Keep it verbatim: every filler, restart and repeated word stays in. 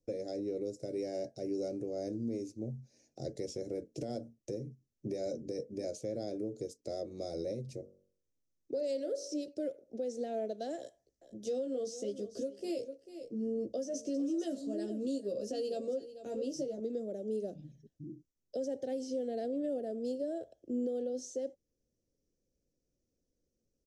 sea, yo lo estaría ayudando a él mismo a que se retracte de, ha- de, de hacer algo que está mal hecho. Bueno, sí, pero pues la verdad, yo no sé, yo creo que, mm, o sea, es que es mi mejor amigo, o sea, digamos, a mí sería mi mejor amiga. O sea, traicionar a mi mejor amiga, no lo sé,